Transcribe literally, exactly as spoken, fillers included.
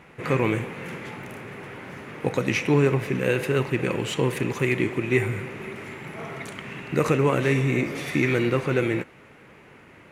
كرمه، وقد اشتهر في الآفاق بأوصاف الخير كلها. دخلوا عليه في من دخل من